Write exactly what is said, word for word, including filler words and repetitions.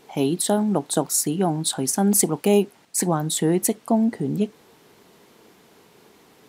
起將陸續使用隨身攝錄機。食環署職工權益